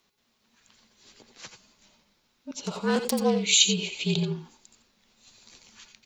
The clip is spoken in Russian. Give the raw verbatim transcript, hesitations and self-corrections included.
захватывающий фильм